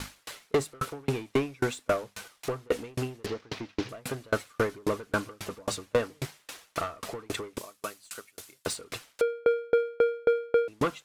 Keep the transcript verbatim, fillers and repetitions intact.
is performing a dangerous spell, one that may mean the difference between life and death for a beloved member of the Blossom family, uh, according to a logline description of the episode. A much